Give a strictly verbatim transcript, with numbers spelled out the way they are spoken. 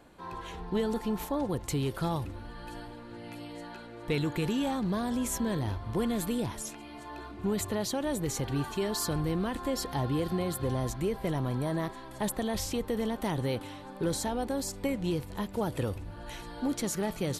We're looking forward to your call. Peluquería Malis Möller, buenos días. Nuestras horas de servicio son de martes a viernes de las diez de la mañana hasta las siete de la tarde, los sábados de diez a cuatro. Muchas gracias